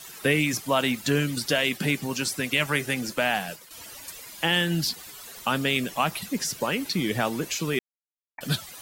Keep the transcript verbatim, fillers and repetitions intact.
these bloody doomsday people just think everything's bad. And, I mean, I can explain to you how literally